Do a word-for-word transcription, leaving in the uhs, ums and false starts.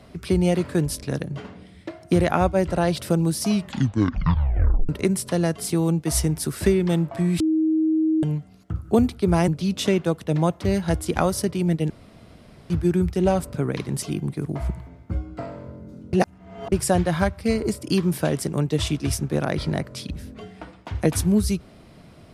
die plenäre Künstlerin. Ihre Arbeit reicht von Musik und Installation bis hin zu Filmen, Büchern. Und gemein D J Doktor Motte hat sie außerdem in den die berühmte Love Parade ins Leben gerufen. Alexander Hacke ist ebenfalls in unterschiedlichsten Bereichen aktiv. Als Musiker